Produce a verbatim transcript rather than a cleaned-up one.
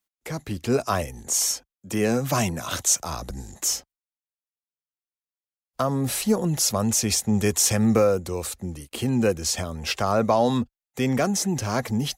Kapitel eins. Der Weihnachtsabend. Am vierundzwanzigsten Dezember durften die Kinder des Herrn Stahlbaum den ganzen Tag nicht